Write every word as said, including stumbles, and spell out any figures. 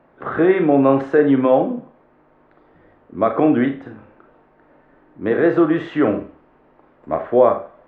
Après mon enseignement, ma conduite, mes résolutions, ma foi